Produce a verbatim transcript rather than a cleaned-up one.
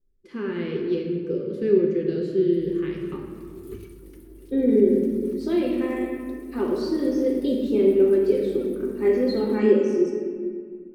太严格，所以我觉得是还好。嗯，所以他考试是一天就会结束吗？还是说他也是